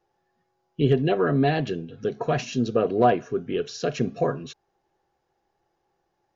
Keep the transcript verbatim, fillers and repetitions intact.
He had never imagined that questions about life would be of such importance.